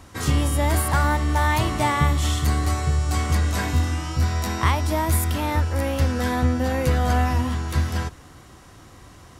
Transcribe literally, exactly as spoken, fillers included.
Jesus on my dash, I just can't remember your